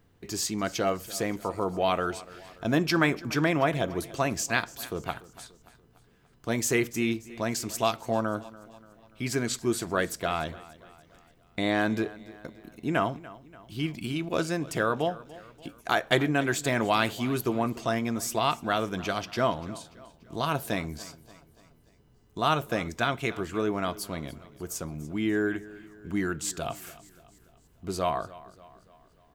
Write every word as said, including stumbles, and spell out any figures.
to see much of. Same for Herb Waters. And then Jermaine, Jermaine Whitehead was playing snaps for the Packers. Playing safety, playing some slot corner. He's an exclusive rights guy. And, you know, he he wasn't terrible. He, I, I didn't understand why he was the one playing in the slot rather than Josh Jones. A lot of things. A lot of things. Dom Capers really went out swinging with some weird, weird stuff. Bizarre.